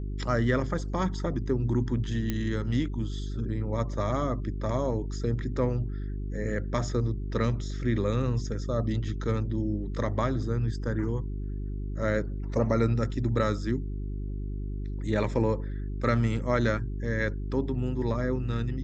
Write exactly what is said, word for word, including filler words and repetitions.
Aí ela faz parte, sabe? Tem um grupo de amigos em WhatsApp e tal, que sempre estão passando trampos freelancer, sabe? Indicando trabalhos, né, no exterior, é, trabalhando daqui do Brasil. E ela falou pra mim, olha, é, todo mundo lá é unânime